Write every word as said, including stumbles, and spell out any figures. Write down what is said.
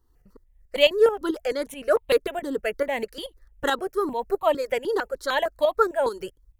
Renewable ఎనర్జీలో పెట్టుబడులు పెట్టడానికి ప్రభుత్వం ఒప్పుకోలేదని నాకు చాలా కోపంగా ఉంది.